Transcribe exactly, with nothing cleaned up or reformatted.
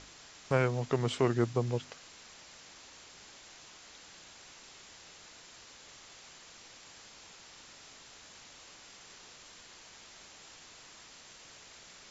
ايوه ممكن مشهور جدا برضه.